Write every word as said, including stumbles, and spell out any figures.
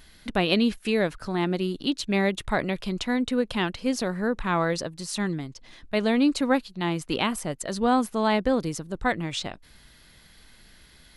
By any fear of calamity, each marriage partner can turn to account his or her powers of discernment by learning to recognize the assets as well as the liabilities of the partnership.